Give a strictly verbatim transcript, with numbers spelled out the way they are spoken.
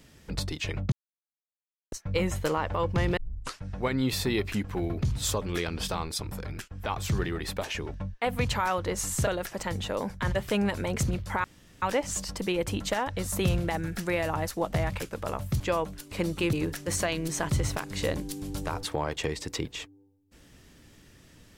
to teaching. Is the light bulb moment. When you see a pupil suddenly understand something, that's really, really special. Every child is full of potential, and the thing that makes me proudest to be a teacher is seeing them realise what they are capable of. Job can give you the same satisfaction. That's why I chose to teach.